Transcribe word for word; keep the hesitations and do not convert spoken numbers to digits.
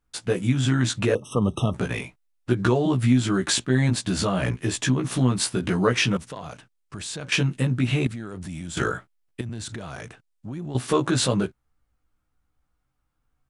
that users get from a company. The goal of user experience design is to influence the direction of thought, perception, and behavior of the user. In this guide, we will focus on the